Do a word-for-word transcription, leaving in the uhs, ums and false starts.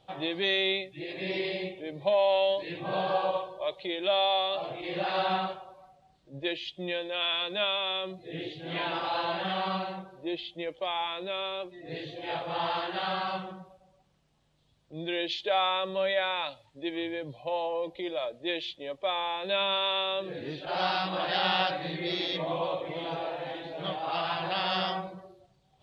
Divi, Vibho, Akila, Dishnyananam, Dishnapanam, Drishta Maya, Divi Vibho Akila, Dishnapanam, Drishta Maya, Divi Vibho Akila, Dishnapanam.